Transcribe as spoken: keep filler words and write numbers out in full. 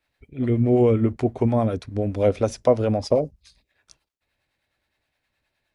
Le mot, euh, le pot commun, là, et tout. Bon, bref, là, c'est pas vraiment ça.